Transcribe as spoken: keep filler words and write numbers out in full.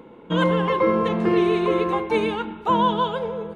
Der Krieger dir an